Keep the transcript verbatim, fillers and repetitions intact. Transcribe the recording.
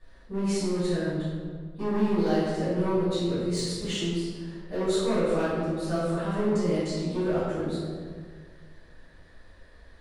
Mason returned. He realised the enormity of his suspicions and was horrified with himself for having dared to give utterance